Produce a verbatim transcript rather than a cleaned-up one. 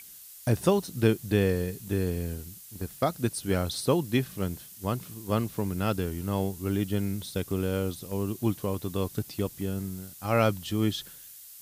I thought the the the the fact that we are so different one f- one from another, you know, religion, seculars or ultra orthodox, Ethiopian, Arab, Jewish.